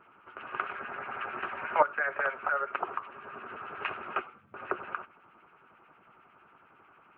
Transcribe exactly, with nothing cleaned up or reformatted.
ten ten seven.